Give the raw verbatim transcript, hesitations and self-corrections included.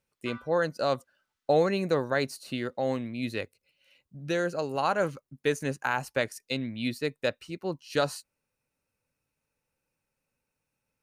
the importance of owning the rights to your own music. There's a lot of business aspects in music that people just